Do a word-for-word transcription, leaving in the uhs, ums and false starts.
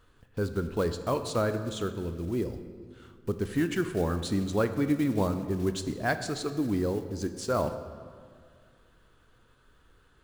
has been placed outside of the circle of the wheel, but the future form seems likely to be one in which the axis of the wheel is itself